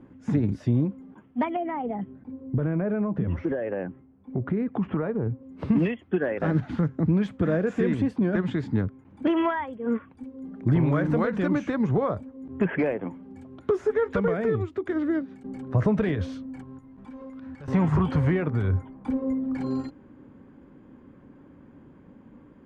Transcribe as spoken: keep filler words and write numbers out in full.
Sim. Sim. Bananeira. Bananeira não temos. Pereira. O quê? Costureira? Nos Pereira. Ah, nos Pereira temos, sim, senhor. Temos, sim, senhor. Limoeiro. Limoeiro também, também temos. Boa. Pessegueiro. Pessegueiro também, também temos, tu queres ver? Faltam três. Assim um fruto verde.